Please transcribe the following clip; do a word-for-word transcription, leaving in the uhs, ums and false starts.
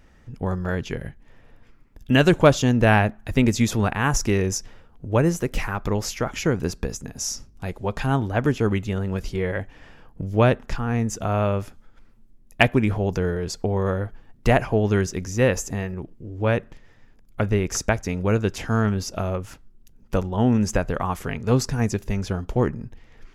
or a merger. Another question that I think is useful to ask is, what is the capital structure of this business? Like, what kind of leverage are we dealing with here? What kinds of equity holders or debt holders exist, and what are they expecting? What are the terms of the loans that they're offering? Those kinds of things are important.